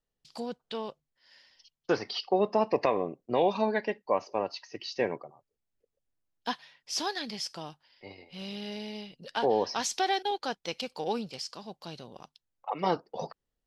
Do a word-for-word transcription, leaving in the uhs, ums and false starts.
気候と、そうですね。気候とあと多分、ノウハウが結構アスパラ蓄積してるのかな。あ、そうなんですか。ええ。へえ。あ、こう、アスパラ農家って結構多いんですか北海道は？あまあ、